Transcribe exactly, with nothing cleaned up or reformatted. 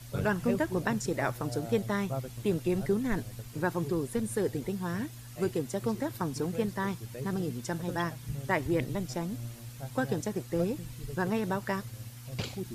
Đoàn công tác của Ban Chỉ đạo phòng chống thiên tai, tìm kiếm cứu nạn và phòng thủ dân sự tỉnh Thanh Hóa vừa kiểm tra công tác phòng chống thiên tai năm hai nghìn không trăm hai mươi ba tại huyện Lang Chánh. Qua kiểm tra thực tế và nghe báo cáo